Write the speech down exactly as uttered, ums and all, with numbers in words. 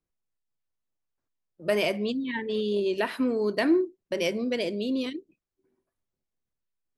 بني ادمين يعني لحم ودم، بني ادمين بني ادمين يعني.